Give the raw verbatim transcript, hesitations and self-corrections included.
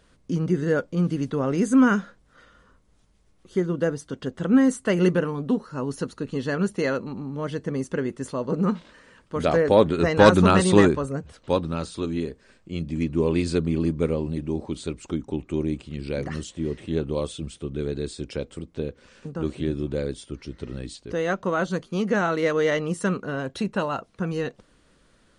individualizma hiljadu devetsto četrnaesta i liberalnog duha u srpskoj književnosti. Možete me ispraviti slobodno, pošto da, pod, je taj naslov meni nepoznat. Podnaslov je individualizam i liberalni duh u srpskoj kulturi i književnosti da. Od hiljadu osamsto devedeset četvrte do hiljadu devetsto četrnaeste. To je jako važna knjiga, ali evo ja je nisam uh, čitala, pa mi je